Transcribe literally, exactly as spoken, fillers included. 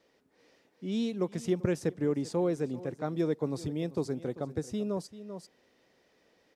Y lo que siempre se priorizó es el intercambio de conocimientos entre campesinos